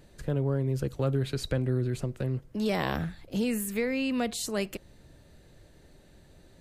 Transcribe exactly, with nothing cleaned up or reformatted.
He's kind of wearing these like leather suspenders or something. Yeah, he's very much like